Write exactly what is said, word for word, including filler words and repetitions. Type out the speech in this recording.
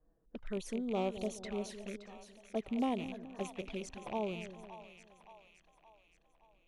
The person loved us to his fruit, like manna as the taste of olive.